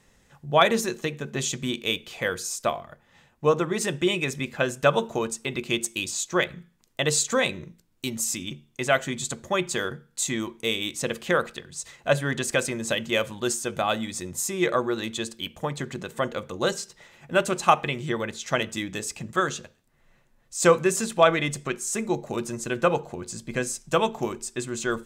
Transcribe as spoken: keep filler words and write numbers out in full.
Why does it think that this should be a char star? Well, the reason being is because double quotes indicates a string, and a string in C is actually just a pointer to a set of characters. As we were discussing, this idea of lists of values in C are really just a pointer to the front of the list, and that's what's happening here when it's trying to do this conversion. So this is why we need to put single quotes instead of double quotes, is because double quotes is reserved